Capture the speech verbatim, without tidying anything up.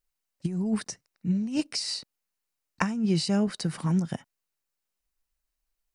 Je hoeft niks aan jezelf te veranderen.